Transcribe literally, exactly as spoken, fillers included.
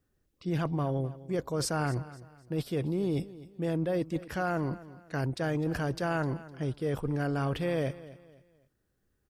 ที่รับเหมาเวียกก่อสร้างในเขตนี้แม้นได้ติดข้างการจ่ายเงินค่าจ้างให้แก่คนงานลาวแท้